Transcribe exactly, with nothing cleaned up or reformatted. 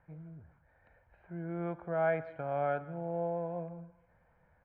Through Christ our Lord.